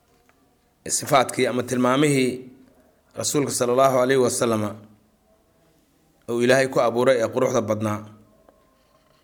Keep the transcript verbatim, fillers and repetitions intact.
sifaadkii ama tilmaamihii rasuulka sallallahu alayhi wasallam oo ilaahay ku abuuray ee quruxda badnaa